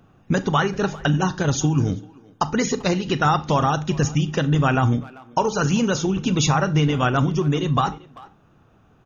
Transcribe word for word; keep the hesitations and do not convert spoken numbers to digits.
मैं तुम्हारी तरफ अल्लाह का रसूल हूँ, अपने से पहली किताब तौरात की तस्दीक करने वाला हूँ और उस अजीम रसूल की बिशारत देने वाला हूँ जो मेरे बाद